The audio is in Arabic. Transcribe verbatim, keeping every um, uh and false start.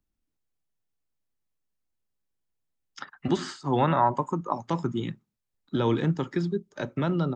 بص، هو انا اعتقد اعتقد يعني لو الانتر كسبت اتمنى ان